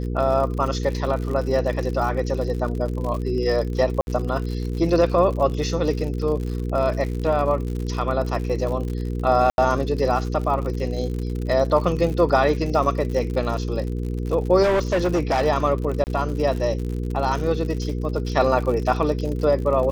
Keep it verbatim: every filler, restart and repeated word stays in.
মানুষকে ঠেলা ঠুলা দিয়ে দেখা যেত, আগে চলে যেতাম, কোনো কেয়ার করতাম না। কিন্তু দেখো অদৃশ্য হলে কিন্তু একটা আবার ঝামেলা থাকে, যেমন আমি যদি রাস্তা পার হইতে নেই তখন কিন্তু গাড়ি কিন্তু আমাকে দেখবে না আসলে। তো ওই অবস্থায় যদি গাড়ি আমার উপর দিয়ে টান দিয়া দেয় আর আমিও যদি ঠিক মতো খেয়াল না করি তাহলে কিন্তু একবার